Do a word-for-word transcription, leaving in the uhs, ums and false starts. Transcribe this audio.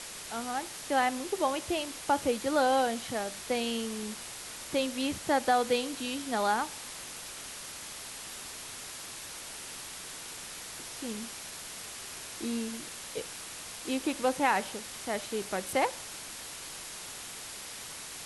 Aham, diz que lá é muito bom e tem passeio de lancha, tem, tem vista da aldeia indígena lá. Sim. E, e, e o que que você acha? Você acha que pode ser?